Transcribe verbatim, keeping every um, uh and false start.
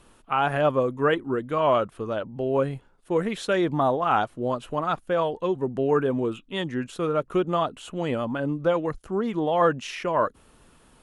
I have a great regard for that boy, for he saved my life once when I fell overboard and was injured so that I could not swim, and there were three large sharks